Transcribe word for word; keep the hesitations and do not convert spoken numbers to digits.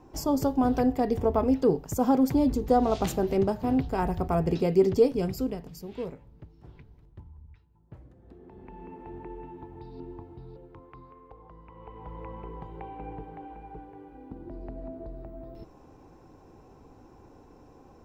Sosok mantan Kadif Propam itu seharusnya juga melepaskan tembakan ke arah kepala Brigadir J yang sudah tersungkur.